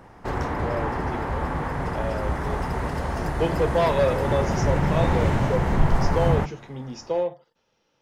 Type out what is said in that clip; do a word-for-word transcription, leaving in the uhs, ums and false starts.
D'autre part, en Asie centrale, tu as le Kyrgyzstan, le Turkménistan,